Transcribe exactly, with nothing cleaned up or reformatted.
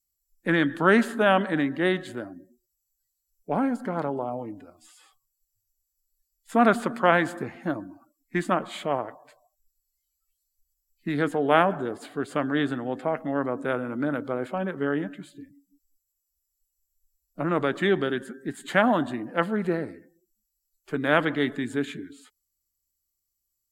and embrace them and engage them. Why is God allowing this? It's not a surprise to him. He's not shocked. He has allowed this for some reason, and we'll talk more about that in a minute, but I find it very interesting. I don't know about you, but it's it's challenging every day to navigate these issues.